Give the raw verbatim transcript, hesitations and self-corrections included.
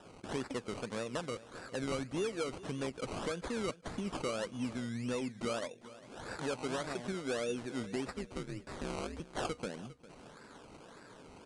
Facebook or something, I don't remember. And the idea was to make essentially a pizza using no dough. What the recipe was, it was basically chicken.